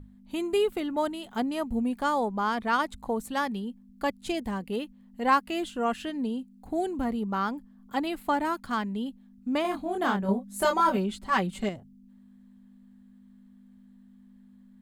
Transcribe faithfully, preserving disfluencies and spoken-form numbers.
હિન્દી ફિલ્મોની અન્ય ભૂમિકાઓમાં રાજ ખોસલાની કચ્ચે ધાગે, રાકેશ રોશનની ખૂન ભરી માંગ અને ફરાહ ખાનની મૈં હૂં નાનો સમાવેશ થાય છે.